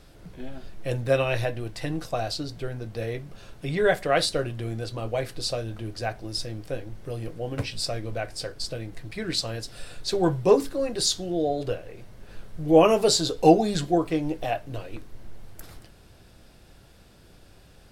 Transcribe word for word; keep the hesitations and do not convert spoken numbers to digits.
Yeah. And then I had to attend classes during the day. A year after I started doing this, my wife decided to do exactly the same thing. Brilliant woman. She decided to go back and start studying computer science. So we're both going to school all day. One of us is always working at night.